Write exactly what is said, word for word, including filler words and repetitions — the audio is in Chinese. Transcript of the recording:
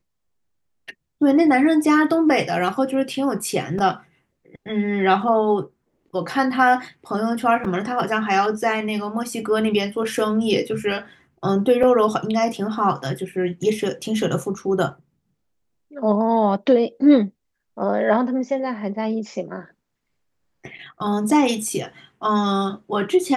对，那男生家东北的，然后就是挺有钱的，嗯，然后我看他朋友圈什么的，他好像还要在那个墨西哥那边做生意，就是嗯，对肉肉好应该挺好的，就是也舍挺舍得付出的。哦，对，嗯，呃，然后他们现在还在一起吗？嗯，在一起，嗯，我之前